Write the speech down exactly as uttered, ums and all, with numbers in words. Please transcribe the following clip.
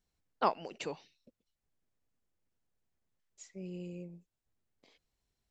No, mucho. Sí.